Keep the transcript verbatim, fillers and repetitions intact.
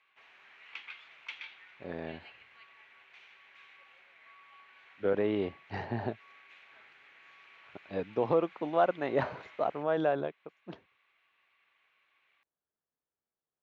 Ee, Böreği. E, doğru kulvar ne ya? Sarmayla alakası.